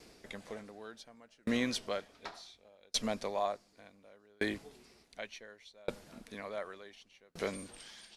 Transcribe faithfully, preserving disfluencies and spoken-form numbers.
I can put into words how much it means, but it's uh, it's meant a lot, and I really I cherish that you know that relationship, and